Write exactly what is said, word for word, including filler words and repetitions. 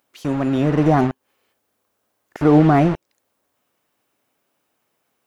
พิมพ์วันนี้หรือยังรู้ไหม